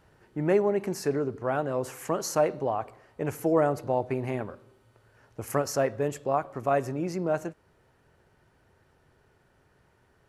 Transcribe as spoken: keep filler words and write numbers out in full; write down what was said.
You may want to consider the Brownells front sight block in a four ounce ball peen hammer. The front sight bench block provides an easy method